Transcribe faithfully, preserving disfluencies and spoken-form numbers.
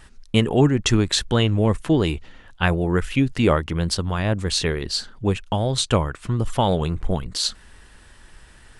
In order to explain more fully, I will refute the arguments of my adversaries, which all start from the following points.